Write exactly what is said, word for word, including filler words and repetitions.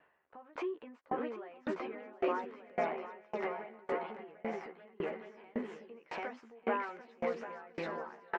Poverty instantly materializes in inexpressible bounds towards the ideal life.